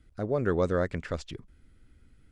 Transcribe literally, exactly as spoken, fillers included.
I wonder whether I can trust you.